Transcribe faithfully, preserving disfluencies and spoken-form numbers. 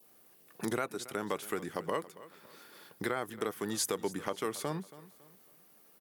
Gra też trębacz Freddie Hubbard, gra wibrafonista Bobby Hutcherson,